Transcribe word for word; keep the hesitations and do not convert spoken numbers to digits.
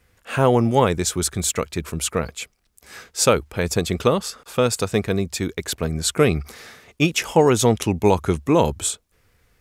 how and why this was constructed from scratch. So, pay attention class. First, I think I need to explain the screen. Each horizontal block of blobs